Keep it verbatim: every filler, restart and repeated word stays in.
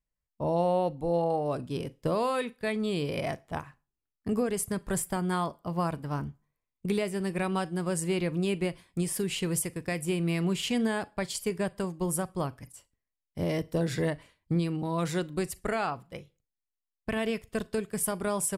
«О, боги, только не это!» – горестно простонал Вардван. Глядя на громадного зверя в небе, несущегося к Академии, мужчина почти готов был заплакать. «Это же не может быть правдой!» Проректор только собрался